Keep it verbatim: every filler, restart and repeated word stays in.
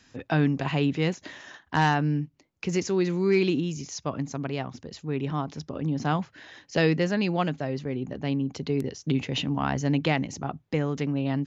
own behaviours, um, because it's always really easy to spot in somebody else, but it's really hard to spot in yourself. So there's only one of those really that they need to do that's nutrition wise. And again, it's about building the